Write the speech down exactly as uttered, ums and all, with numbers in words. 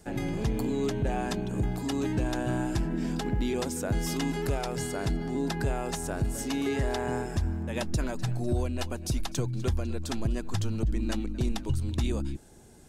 Nukunda, nukunda, udi osanzuka, osanbuka, osanzia. Nagatanga kukuona pa TikTok, ndova ndatumanya kutonopina mu inbox mdiwa.